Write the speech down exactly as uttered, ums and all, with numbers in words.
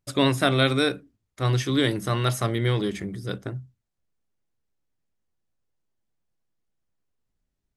konserlerde tanışılıyor. İnsanlar samimi oluyor çünkü zaten.